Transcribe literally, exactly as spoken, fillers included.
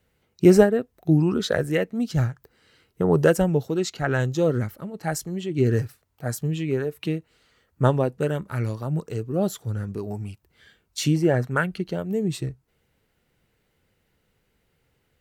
یه ذره غرورش اذیت میکرد. یه مدت هم با خودش کلنجار رفت، اما تصمیمشو گرفت. تصمیمشو گرفت که من باید برم علاقمو ابراز کنم به امید. چیزی از من که کم نمیشه.